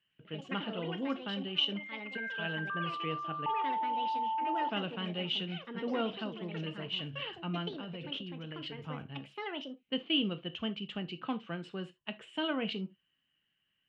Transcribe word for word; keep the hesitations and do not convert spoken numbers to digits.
the Prince Mahadol Award Foundation, Thailand's Ministry of Public Foundation, the Rockefeller Foundation, and the World Health Organization, among other key related partners. The theme of the twenty twenty conference was Accelerating